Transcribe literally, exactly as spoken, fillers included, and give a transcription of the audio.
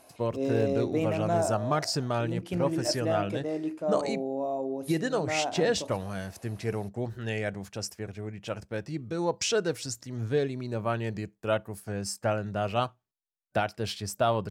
Sport był uważany za maksymalnie profesjonalny. No i jedyną ścieżką w tym kierunku, jak wówczas twierdził Richard Petty, było przede wszystkim wyeliminowanie dirt tracków z kalendarza. Tak też się stało.